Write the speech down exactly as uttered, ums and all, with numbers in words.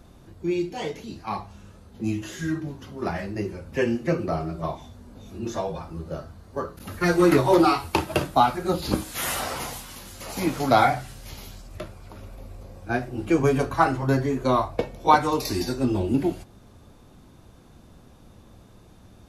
予以代替啊，你吃不出来那个真正的那个红烧丸子的味儿。开锅以后呢，把这个水滤出来，哎，你这回就看出来这个花椒水这个浓度。